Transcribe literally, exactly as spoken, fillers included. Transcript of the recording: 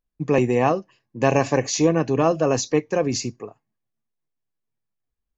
exemple ideal de refracció natural de l'espectre visible.